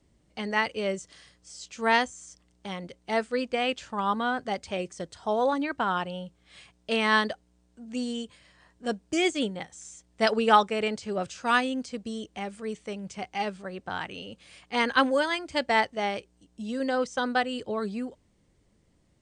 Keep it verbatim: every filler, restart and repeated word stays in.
and that is stress and everyday trauma that takes a toll on your body, and the the busyness that we all get into of trying to be everything to everybody. And I'm willing to bet that you know somebody, or you